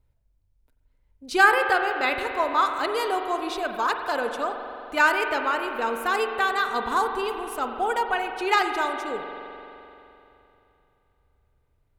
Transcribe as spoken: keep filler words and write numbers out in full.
જ્યારે તમે બેઠકોમાં અન્ય લોકો વિશે વાત કરો છો ત્યારે તમારી વ્યાવસાયિકતાના અભાવથી હું સંપૂર્ણપણે ચિડાઈ જાઉં છું.